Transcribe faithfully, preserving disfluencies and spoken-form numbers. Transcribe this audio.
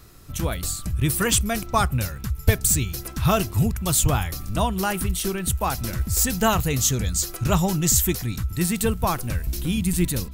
Choice refreshment partner Pepsi, हर घूंट में swag, non life insurance partner Siddharth insurance, रहो निस्फिक्री, digital partner की डिजिटल।